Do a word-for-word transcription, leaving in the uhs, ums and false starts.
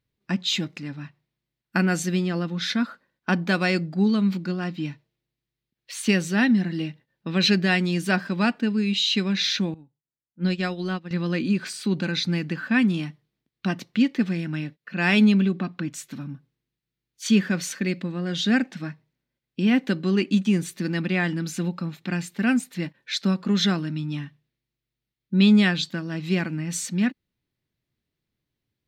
Отчетливо. Она звенела в ушах, отдавая гулом в голове. Все замерли в ожидании захватывающего шоу, но я улавливала их судорожное дыхание, подпитываемое крайним любопытством. Тихо всхлипывала жертва, и это было единственным реальным звуком в пространстве, что окружало меня. Меня ждала верная смерть.